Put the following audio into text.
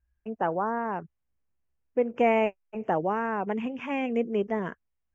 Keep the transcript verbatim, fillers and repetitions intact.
งแต่ว่าเป็นแกงแต่ว่ามันแห้งๆนิดๆอ่ะ